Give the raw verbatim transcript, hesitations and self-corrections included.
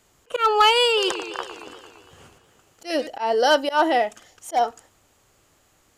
Can't wait. Dude, I love y'all hair. So